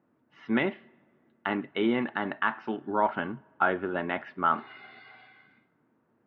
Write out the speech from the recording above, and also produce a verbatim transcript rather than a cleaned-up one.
Smith and Ian and Axl Rotten over the next month.